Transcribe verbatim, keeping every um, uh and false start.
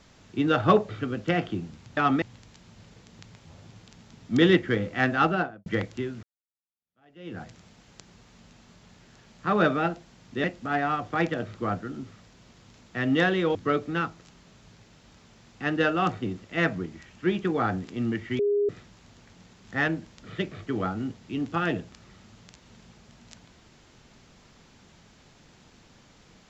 in the hopes of attacking our military and other objectives by daylight. However, they're met by our fighter squadrons and nearly all broken up, and their losses average three to one in machines and six to one in pilots.